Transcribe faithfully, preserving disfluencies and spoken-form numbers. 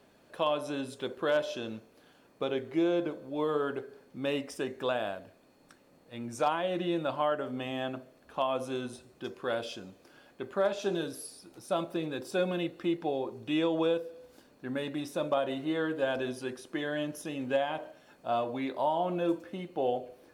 causes depression, but a good word makes it glad. Anxiety in the heart of man causes depression. Depression is something that so many people deal with. There may be somebody here that is experiencing that. Uh, we all know people